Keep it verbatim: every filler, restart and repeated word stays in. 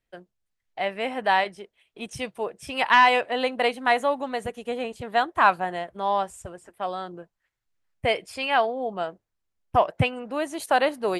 É verdade. E, tipo, tinha. Ah, eu, eu lembrei de mais algumas aqui que a gente inventava, né? Nossa, você falando. Te- tinha uma. Tó, tem duas histórias